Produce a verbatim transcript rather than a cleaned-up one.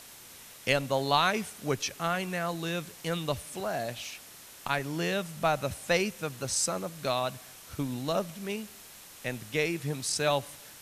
And the life which I now live in the flesh, I live by the faith of the Son of God, who loved me and gave himself